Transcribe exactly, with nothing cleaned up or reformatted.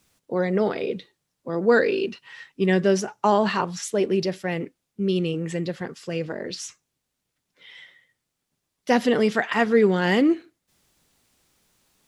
or annoyed or worried. You know, those all have slightly different meanings and different flavors. Definitely for everyone,